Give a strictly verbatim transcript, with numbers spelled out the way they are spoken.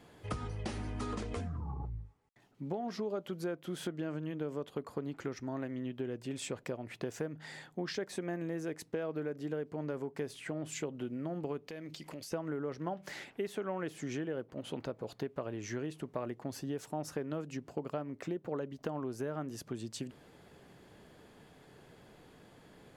Bonjour à toutes et à tous, bienvenue dans votre chronique logement, la minute de la D I L sur quarante-huit F M, où chaque semaine les experts de la D I L répondent à vos questions sur de nombreux thèmes qui concernent le logement. Et selon les sujets, les réponses sont apportées par les juristes ou par les conseillers France Rénov' du programme Clé pour l'habitat en Lozère, un dispositif